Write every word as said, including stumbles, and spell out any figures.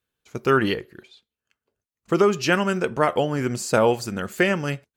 for thirty acres. For those gentlemen that brought only themselves and their family,